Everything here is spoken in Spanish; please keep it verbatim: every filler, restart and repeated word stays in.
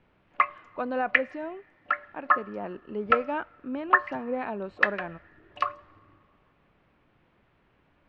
Cuando la presión arterial le llega menos sangre a los órganos,